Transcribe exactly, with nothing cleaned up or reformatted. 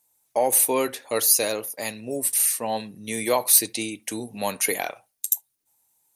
offered herself and moved from New York City to Montreal.